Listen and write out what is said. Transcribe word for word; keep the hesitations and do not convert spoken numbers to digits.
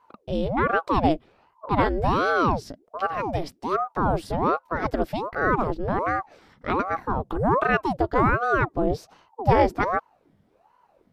Y no requiere grandes, grandes tiempos, ¿eh? Cuatro o cinco horas, ¿no? no. A lo mejor con un ratito cada día, pues ya está.